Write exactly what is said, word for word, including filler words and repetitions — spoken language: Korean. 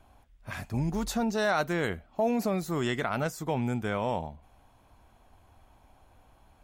아, 농구 천재의 아들 허웅 선수 얘기를 안 할 수가 없는데요.